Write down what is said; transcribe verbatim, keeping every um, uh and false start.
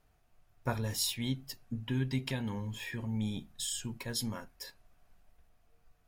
Par la suite, deux des canons furent mis sous casemate.